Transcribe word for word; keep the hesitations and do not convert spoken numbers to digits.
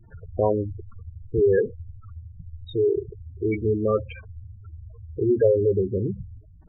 from here, so we do not re-download again.